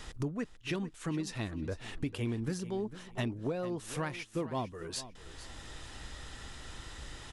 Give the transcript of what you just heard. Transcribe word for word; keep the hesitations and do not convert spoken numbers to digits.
The whip jumped from his hand, became invisible, and well thrashed the robbers.